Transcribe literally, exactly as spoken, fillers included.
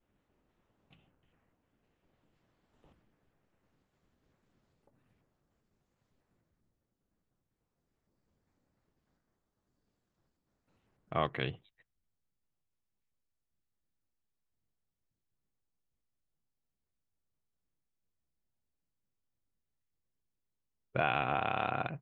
Ok. Ah,